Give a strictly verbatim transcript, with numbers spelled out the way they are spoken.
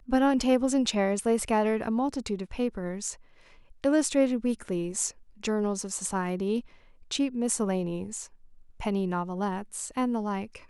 but on tables and chairs lay scattered a multitude of papers, illustrated weeklies, journals of society, cheap miscellanies, penny novelettes, and the like.